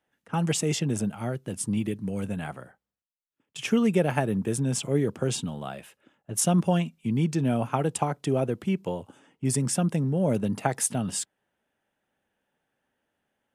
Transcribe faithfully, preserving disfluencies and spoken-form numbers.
Conversation is an art that's needed more than ever. To truly get ahead in business or your personal life, at some point you need to know how to talk to other people using something more than text on a screen.